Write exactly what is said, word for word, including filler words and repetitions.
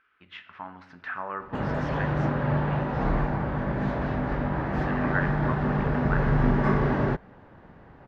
of almost intolerable suspense and where